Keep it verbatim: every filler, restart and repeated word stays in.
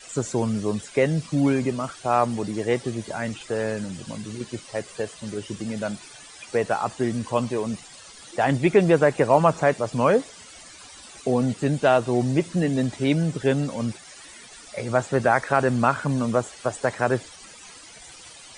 das so ein, so ein Scan-Tool gemacht haben, wo die Geräte sich einstellen und wo man Beweglichkeitstests und solche Dinge dann später abbilden konnte. Und da entwickeln wir seit geraumer Zeit was Neues und sind da so mitten in den Themen drin. Und ey, was wir da gerade machen und was, was da gerade